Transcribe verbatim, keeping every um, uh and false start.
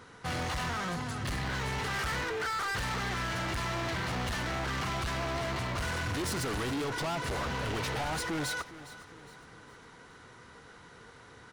This is a radio platform at which pastors